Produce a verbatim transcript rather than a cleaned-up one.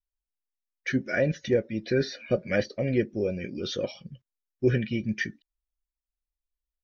Typ eins Diabetes hat meist angeborene Ursachen, wohingegen Typ